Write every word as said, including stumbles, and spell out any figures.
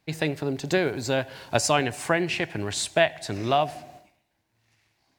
thing for them to do. It was a, a sign of friendship and respect and love.